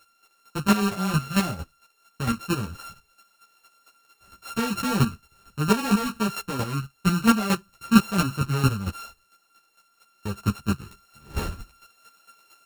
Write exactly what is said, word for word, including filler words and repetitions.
Today I have some kids. Stay tuned. We're going to rate this story and give our two cents at the end of it. Let's get busy.